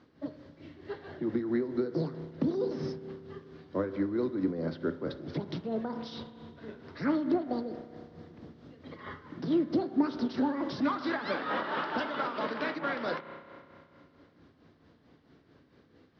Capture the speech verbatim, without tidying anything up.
You'll be real good? Yeah, please. All right, if you're real good, you may ask her a question. Thank you very much. How you doing, Benny? Do you take Master drugs? No, she doesn't. Take a bow, Bobby. Thank you very much.